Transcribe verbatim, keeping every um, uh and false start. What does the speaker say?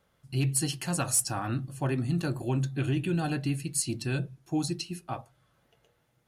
Hebt sich Kasachstan vor dem Hintergrund regionaler Defizite positiv ab.